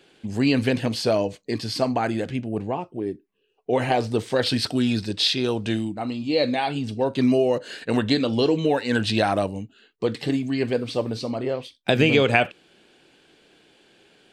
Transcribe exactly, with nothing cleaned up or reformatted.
reinvent himself into somebody that people would rock with, or has the freshly squeezed, the chill dude. I mean, yeah, now he's working more and we're getting a little more energy out of him, but could he reinvent himself into somebody else? I think mm-hmm. it would have to